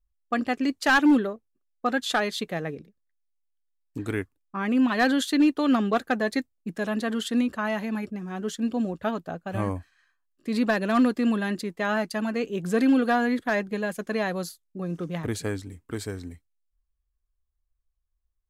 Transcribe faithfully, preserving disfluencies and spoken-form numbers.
पण त्यातली चार मुलं परत शाळेत शिकायला गेली. ग्रेट. आणि माझ्या दृष्टीने तो नंबर कदाचित इतरांच्या दृष्टीने काय आहे माहित नाही, माझ्या दृष्टीने तो मोठा होता. कारण ती जी बॅकग्राऊंड होती मुलांची त्या ह्याच्यामध्ये एक जरी मुलगा जरी शाळेत गेला असता तरी I was going to be happy. Precisely precisely